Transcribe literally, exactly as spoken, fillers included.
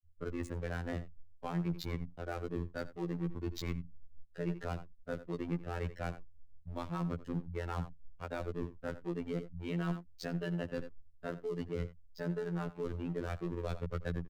பிரதேசங்களான பாண்டிச்சேரி அதாவது தற்போதைய புதுச்சேரி, கரிக்கால் தற்போதைய காரைக்கால், மகா மற்றும் ஏனாம் அதாவது தற்போதைய ஏனாம், சந்தன் நகர் தற்போதைய சந்திரநாத் போர் நீங்களாக உருவாக்கப்பட்டது.